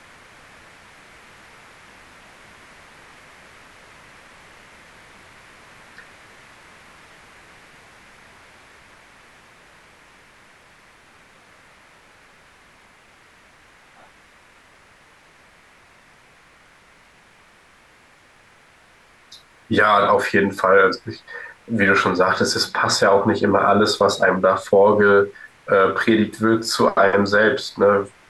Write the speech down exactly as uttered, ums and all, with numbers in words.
Ja, auf jeden Fall. Also ich, wie du schon sagtest, es passt ja auch nicht immer alles, was einem da vorgepredigt wird, zu einem selbst. Ne?